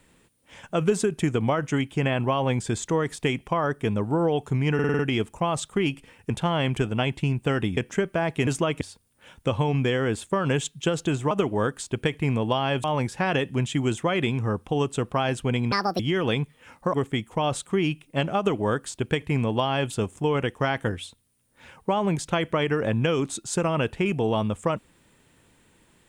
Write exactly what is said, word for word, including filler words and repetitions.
A visit to the Marjorie Kinnan Rawlings Historic State Park in the rural community of Cross Creek in time to the nineteen thirties. A trip back in his likeness. The home there is furnished just as other works depicting the lives Rawlings had it when she was writing her Pulitzer Prize-winning novel The Yearling, her biography Cross Creek, and other works depicting the lives of Florida crackers. Rawlings' typewriter and notes sit on a table on the front.